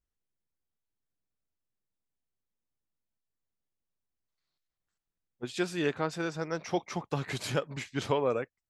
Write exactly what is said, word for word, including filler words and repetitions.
Açıkçası Y K S'de senden çok çok daha kötü yapmış biri olarak.